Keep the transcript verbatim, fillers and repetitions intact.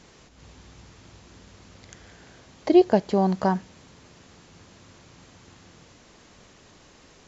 три котенка